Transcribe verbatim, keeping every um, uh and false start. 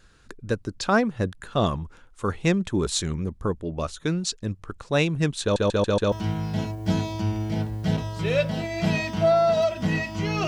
that the time had come for him to assume the purple buskins and proclaim himself